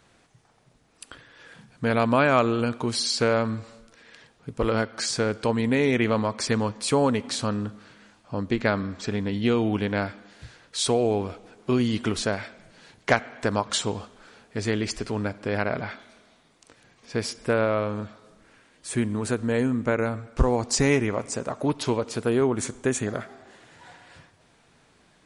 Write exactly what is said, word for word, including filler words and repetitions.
Me elame ajal, kus võib-olla üheks domineerivamaks emotsiooniks on, on pigem selline jõuline soov õigluse, kättemaksu ja selliste tunnete järele. Sest äh, sündmused meie ümber provotseerivad seda, kutsuvad seda jõuliselt esile.